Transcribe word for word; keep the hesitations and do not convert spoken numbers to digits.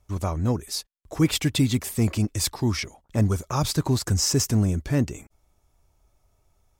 without notice. Quick strategic thinking is crucial, and with obstacles consistently impending,